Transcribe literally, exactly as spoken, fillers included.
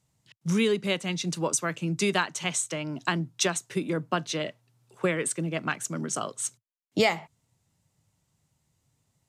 really pay attention to what's working, do that testing, and just put your budget where it's going to get maximum results. Yeah.